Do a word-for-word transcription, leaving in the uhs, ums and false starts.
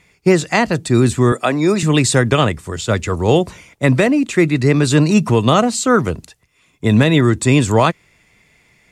His attitudes were unusually sardonic for such a role, and Benny treated him as an equal, not a servant. In many routines, Rock